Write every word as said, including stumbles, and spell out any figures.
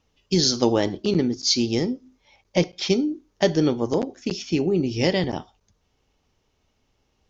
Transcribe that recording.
Iẓeḍwan inmettiyen akken ad d-nebḍu tiktiwin gar-aneɣ.